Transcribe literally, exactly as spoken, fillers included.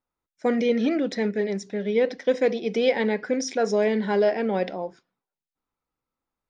Von den Hindu-Tempeln inspiriert, griff er die Idee einer Künstler-Säulenhalle erneut auf.